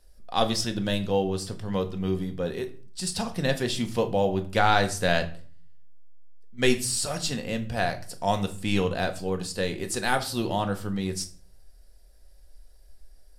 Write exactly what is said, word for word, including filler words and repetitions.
obviously the main goal was to promote the movie, but it just talking F S U football with guys that made such an impact on the field at Florida State. It's an absolute honor for me. It's